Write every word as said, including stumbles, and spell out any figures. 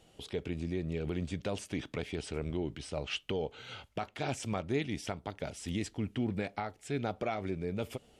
определение Валентин Толстых, профессор эм гэ у, писал, что показ моделей, сам показ, есть культурная акция, направленная на